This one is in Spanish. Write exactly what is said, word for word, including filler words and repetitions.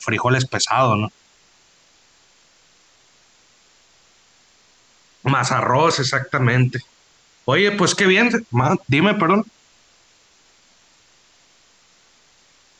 frijoles pesado, ¿no? Más arroz, exactamente. Oye, pues qué bien, ma- dime, perdón.